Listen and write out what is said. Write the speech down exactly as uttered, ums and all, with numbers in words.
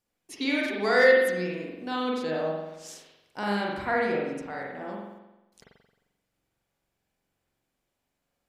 Huge words mean. No, chill. Um, cardio means hard, no?